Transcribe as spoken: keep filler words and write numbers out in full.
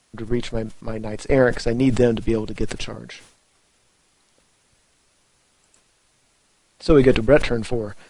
to reach my, my Knights Errant, because I need them to be able to get the charge. So we get to Brett turn four.